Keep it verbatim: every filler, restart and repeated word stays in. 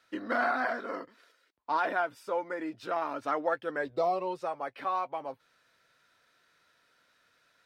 Man, I have so many jobs. I work at McDonald's, I'm a cop, I'm a